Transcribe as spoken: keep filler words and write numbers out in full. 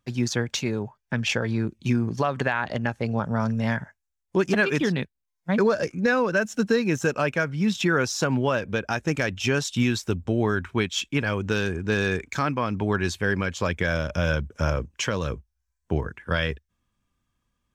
a user too. I'm sure you you loved that and nothing went wrong there. Well, you I know, think it's, you're new, right? Well, no, that's the thing is that like I've used Jira somewhat, but I think I just used the board, which, you know, the the Kanban board is very much like a, a, a Trello board, right?